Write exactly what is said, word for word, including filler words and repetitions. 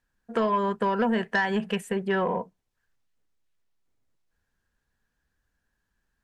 todo, todos los detalles, qué sé yo.